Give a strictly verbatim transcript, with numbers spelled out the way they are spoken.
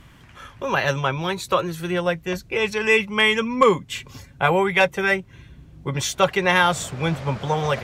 What am I out of my mind starting this video like this? Guess it is made a mooch. Alright, what we got today? We've been stuck in the house. Wind's been blowing like a